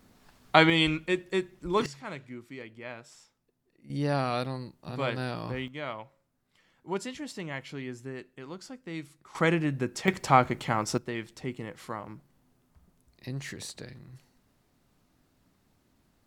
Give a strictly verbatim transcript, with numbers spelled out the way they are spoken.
I mean, it, it looks kind of goofy, I guess. Yeah, I don't I but don't know. There you go. What's interesting, actually, is that it looks like they've credited the TikTok accounts that they've taken it from. Interesting.